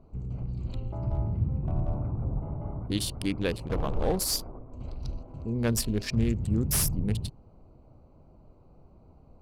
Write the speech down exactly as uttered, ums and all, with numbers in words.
Ich gehe gleich wieder mal raus. Ganz viele Schneedudes, die möchte ich